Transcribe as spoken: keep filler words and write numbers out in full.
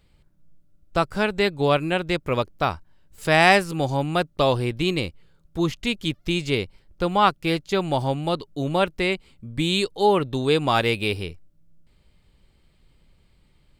तखर दे governor दे प्रवक्ता फैज़ मोहम्मद तौहीदी ने पुश्टी कीती जे धमाके च मोहम्मद उमर ते बीह् होर दुए मारे गे हे।